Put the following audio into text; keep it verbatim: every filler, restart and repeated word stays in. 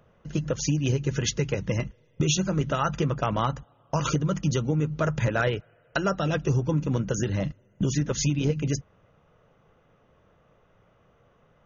की तफसीर यह है कि फरिश्ते कहते हैं, बेशक हम इताअत के मकामात और खिदमत की जगहों में पर फैलाए अल्लाह ताला के हुक्म के मुंतजिर हैं। दूसरी तफसीर यह है कि जिस